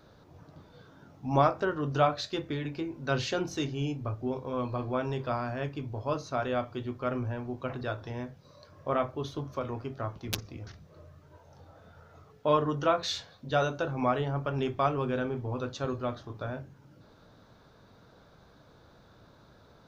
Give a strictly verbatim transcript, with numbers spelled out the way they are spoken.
मात्र रुद्राक्ष के पेड़ के दर्शन से ही भगवान भगवान ने कहा है कि बहुत सारे आपके जो कर्म हैं वो कट जाते हैं और आपको शुभ फलों की प्राप्ति होती है। और रुद्राक्ष ज़्यादातर हमारे यहाँ पर नेपाल वगैरह में बहुत अच्छा रुद्राक्ष होता है।